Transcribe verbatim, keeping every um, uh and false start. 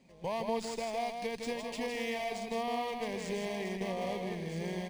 ما مستحق تکی از نان زینبی